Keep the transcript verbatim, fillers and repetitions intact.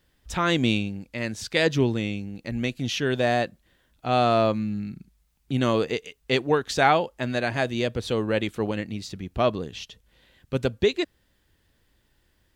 timing and scheduling and making sure that, um, you know, it, it works out and that I have the episode ready for when it needs to be published. But the biggest